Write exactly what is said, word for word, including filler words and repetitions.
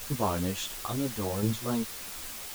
varnished, unadorned length.